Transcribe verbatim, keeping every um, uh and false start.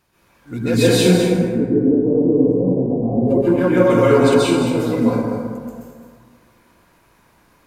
Le nationalisme populaire de la relation